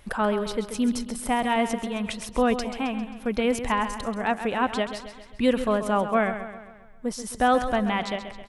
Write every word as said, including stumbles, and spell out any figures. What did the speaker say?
Collie, which had seemed to the sad eyes of the anxious boy to hang, for days past, over every object, beautiful as all were, was dispelled by magic,